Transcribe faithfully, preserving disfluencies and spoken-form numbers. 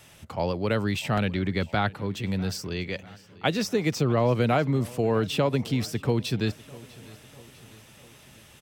call it whatever he's trying to do to get back coaching in this league. I just think it's irrelevant. I've moved forward. Sheldon Keefe's the coach of this